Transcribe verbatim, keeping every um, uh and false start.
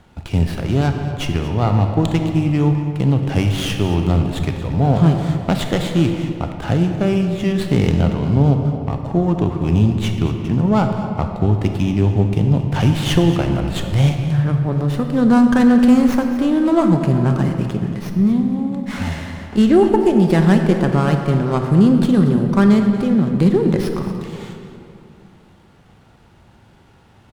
検査や治療は、まあ、公的医療保険の対象なんですけれども、はい、まあ、しかし、まあ、体外受精などの、まあ、高度不妊治療っていうのは、まあ、公的医療保険の対象外なんですよね。なるほど。初期の段階の検査っていうのは保険の中でできるんですね。はい、医療保険にじゃあ入ってた場合っていうのは不妊治療にお金っていうのは出るんですか？